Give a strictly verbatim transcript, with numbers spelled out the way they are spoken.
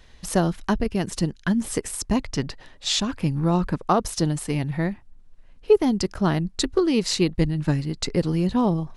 himself up against an unsuspected, shocking rock of obstinacy in her. He then declined to believe she had been invited to Italy at all.